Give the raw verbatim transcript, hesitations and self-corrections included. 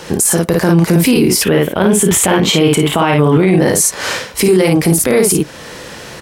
have become confused with unsubstantiated viral rumors, fueling conspiracy